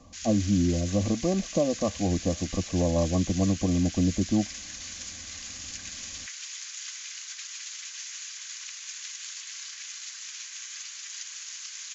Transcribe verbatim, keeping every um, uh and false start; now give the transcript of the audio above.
Альгія Загребельська, яка свого часу працювала в антимонопольному комітеті.